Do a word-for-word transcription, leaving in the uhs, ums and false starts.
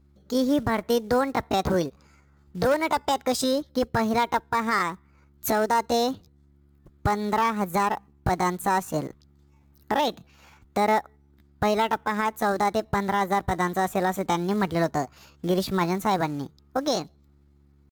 की ही भरती दोन टप्प्यात होईल. दोन टप्प्यात कशी की पहिला टप्पा हा चौदा ते पंधरा हजार पदांचा असेल. राईट. तर पहिला टप्पा हा चौदा ते पंधरा हजार पदांचा असेल असं त्यांनी म्हटलेलं होतं गिरीश महाजन साहेबांनी. ओके.